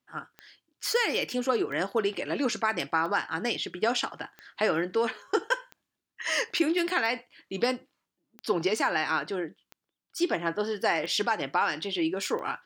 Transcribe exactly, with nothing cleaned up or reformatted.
啊。虽然也听说有人获利给了 六十八点八万啊，那也是比较少的，还有人多呵呵平均看来里边总结下来啊，就是基本上都是在 十八点八万，这是一个数啊。